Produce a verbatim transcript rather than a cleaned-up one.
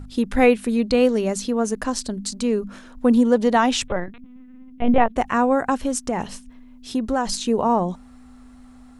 He prayed for you daily as he was accustomed to do when he lived at Eichberg, and at the hour of his death he blessed you all.